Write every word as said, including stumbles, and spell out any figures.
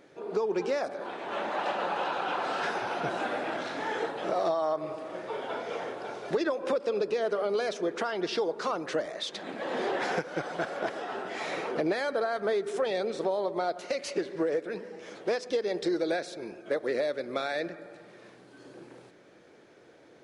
go together. um, we don't put them together unless we're trying to show a contrast. And now that I've made friends of all of my Texas brethren, let's get into the lesson that we have in mind.